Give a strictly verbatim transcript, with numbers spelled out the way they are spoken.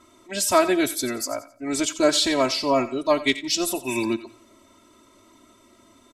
Geçmişi sahne gösteriyor zaten. Günümüzde çok kadar şey var, şu var diyor. Daha geçmişi nasıl huzurluydum?